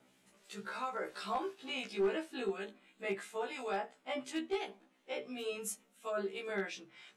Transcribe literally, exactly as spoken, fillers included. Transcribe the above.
To cover completely with a fluid, make fully wet, and to dip, it means full immersion.